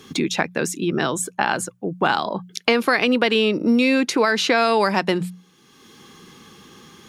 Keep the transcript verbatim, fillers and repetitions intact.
do check those emails as well. And for anybody new to our show or have been